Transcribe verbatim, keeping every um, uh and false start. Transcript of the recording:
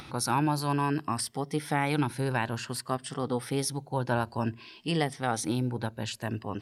Az Amazonon, a Spotify-on, a fővároshoz kapcsolódó Facebook oldalakon, illetve az én budapesten pont